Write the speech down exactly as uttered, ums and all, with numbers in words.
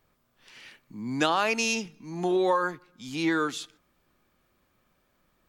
ninety more years